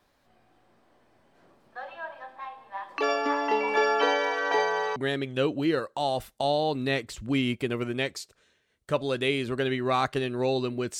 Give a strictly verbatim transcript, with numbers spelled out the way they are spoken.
Programming note, we are off all next week, and over the next couple of days, we're going to be rocking and rolling with